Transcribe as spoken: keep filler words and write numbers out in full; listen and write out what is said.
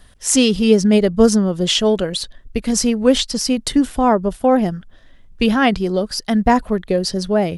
See, he has made a bosom of his shoulders, because he wished to see too far before him. Behind he looks, and backward goes his way.